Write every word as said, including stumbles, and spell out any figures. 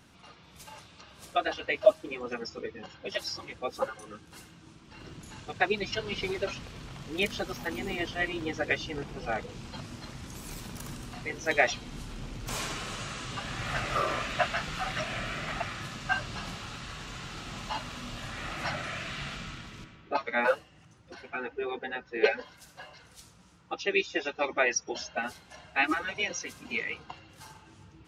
Szkoda, że tej kotki nie możemy sobie wziąć. Chociaż w sumie po co nam ona? Do kabiny siódmej się nie, do... nie przedostaniemy, jeżeli nie zagasimy pożaru. Więc zagaśmy. Dobra, to chyba byłoby na tyle. Oczywiście, że torba jest pusta, ale mamy więcej T D A.